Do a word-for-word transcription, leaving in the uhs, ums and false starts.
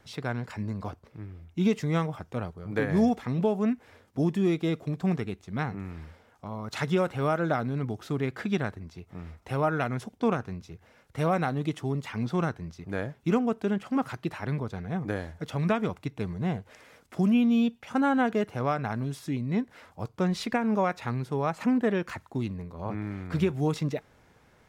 시간을 갖는 것. 음. 이게 중요한 것 같더라고요. 네. 이 방법은 모두에게 공통되겠지만 음. 어, 자기와 대화를 나누는 목소리의 크기라든지 음. 대화를 나누는 속도라든지 대화 나누기 좋은 장소라든지 네. 이런 것들은 정말 각기 다른 거잖아요. 네. 정답이 없기 때문에 본인이 편안하게 대화 나눌 수 있는 어떤 시간과 장소와 상대를 갖고 있는 것 음. 그게 무엇인지